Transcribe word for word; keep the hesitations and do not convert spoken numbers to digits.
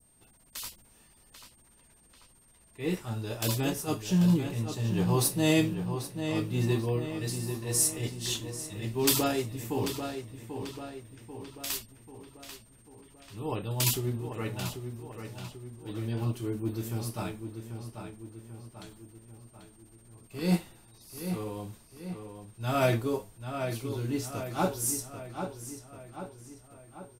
Okay, on the advanced option, you can change the host name, the host name, or disable S H, enable by default. No, I don't want to reboot right now. But you may want to reboot the first time. Okay, so now I go. Now I go to the list of apps.